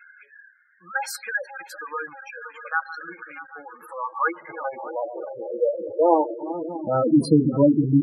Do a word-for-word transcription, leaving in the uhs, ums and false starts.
less connected to the Roman Church, but absolutely important for our great theological. Well, uh, you see the great